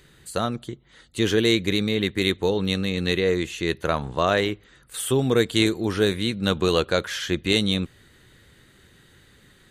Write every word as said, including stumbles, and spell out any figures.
санки, тяжелей гремели переполненные ныряющие трамваи, в сумраке уже видно было, как с шипением